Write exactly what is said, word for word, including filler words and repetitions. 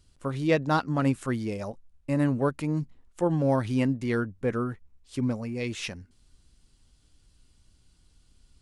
for he had not money for Yale, and in working for more he endured bitter humiliation.